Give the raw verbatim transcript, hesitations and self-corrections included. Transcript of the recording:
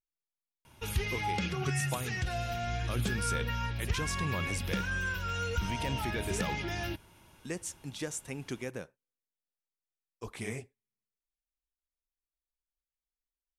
Okay, it's fine, Arjun said, adjusting on his bed. We can figure this out. Let's just think together. Okay.